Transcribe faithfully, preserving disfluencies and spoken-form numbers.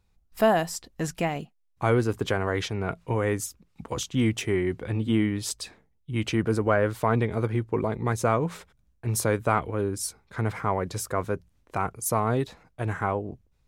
First, as gay. I was of the generation that always watched YouTube and used YouTube as a way of finding other people like myself. And so that was kind of how I discovered that side and how